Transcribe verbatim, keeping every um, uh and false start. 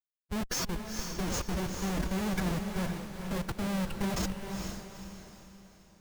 Exits is the